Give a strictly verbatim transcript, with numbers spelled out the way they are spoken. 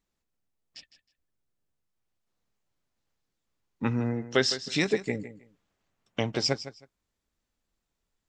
Mm, pues fíjate que empecé